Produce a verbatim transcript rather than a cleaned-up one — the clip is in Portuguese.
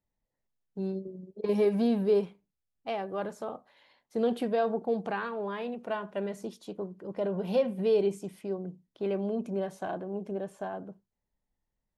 e, e reviver. É, agora só. Se não tiver, eu vou comprar online para para me assistir, que eu, eu quero rever esse filme, que ele é muito engraçado, é muito engraçado.